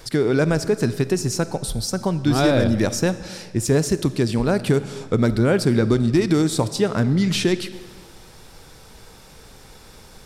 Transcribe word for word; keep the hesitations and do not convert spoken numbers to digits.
Parce que la mascotte, elle fêtait ses cinquante, son cinquante-deuxième ouais. anniversaire, et c'est à cette occasion-là que euh, McDonald's a eu la bonne idée de sortir un milkshake